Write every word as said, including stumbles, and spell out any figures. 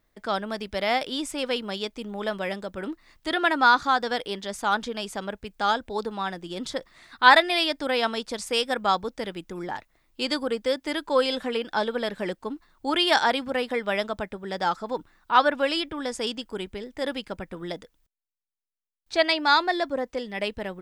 அனுமதி பெற இ சேவை மையத்தின் மூலம் வழங்கப்படும் திருமணமாகாதவர் என்ற சான்றினை சமர்ப்பித்தால் போதுமானது என்று அறநிலையத்துறை அமைச்சர் சேகர்பாபு தெரிவித்துள்ளார். இதுகுறித்து திருக்கோயில்களின் அலுவலர்களுக்கும் உரிய அறிவுரைகள் வழங்கப்பட்டுள்ளதாகவும் அவர் வெளியிட்டுள்ள செய்திக்குறிப்பில் தெரிவிக்கப்பட்டுள்ளது. சென்னை மாமல்லபுரத்தில் நடைபெறவுள்ள